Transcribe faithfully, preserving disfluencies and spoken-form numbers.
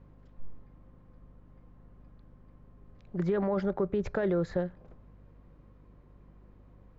где можно купить колеса